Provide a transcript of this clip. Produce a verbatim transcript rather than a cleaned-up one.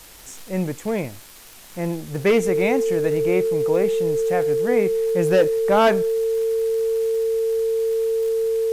in between. And the basic answer that he gave from Galatians chapter three is that God